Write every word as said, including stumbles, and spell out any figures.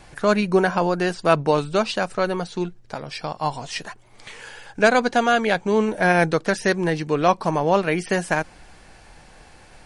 تکراری گونه حوادث و بازداشت افراد مسئول تلاش‌ها آغاز شده. در رابطه هم اکنون دکتر صاحب نجیب الله کاموال رئیس